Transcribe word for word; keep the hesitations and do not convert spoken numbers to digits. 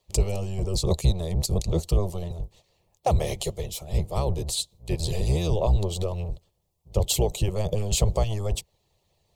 terwijl je dat slokje neemt, wat lucht eroverheen. Dan merk je opeens van, hé, hey, wauw, dit is, dit is heel anders dan dat slokje uh, champagne wat je